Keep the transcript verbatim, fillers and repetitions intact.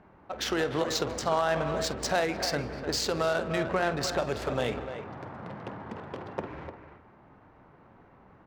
Luxury of lots of time and lots of takes, and there's some uh, new ground discovered for me.